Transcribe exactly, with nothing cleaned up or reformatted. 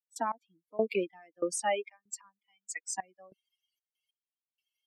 沙田科技大道西間餐廳食西多士